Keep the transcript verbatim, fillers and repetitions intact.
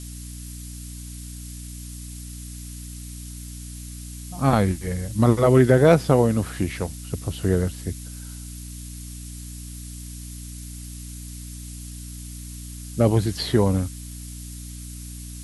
Ah, eh, ma lavori da casa o in ufficio, se posso chiedersi? La posizione.